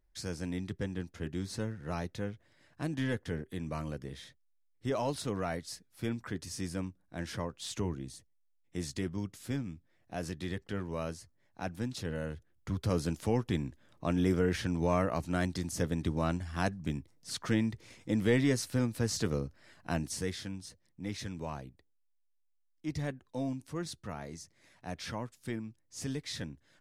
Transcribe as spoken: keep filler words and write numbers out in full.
as an independent producer, writer, and director in Bangladesh. He also writes film criticism and short stories. His debut film as a director was Adventurer twenty fourteen on Liberation War of nineteen seventy-one had been screened in various film festivals and sessions nationwide. It had won first prize at Short Film Selection